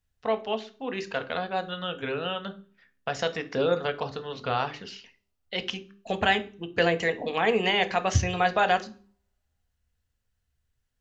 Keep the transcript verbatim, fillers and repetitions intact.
Proposto por isso, cara. O cara vai dando grana, vai se atentando, vai cortando os gastos. É que comprar em- pela internet online, né, acaba sendo mais barato.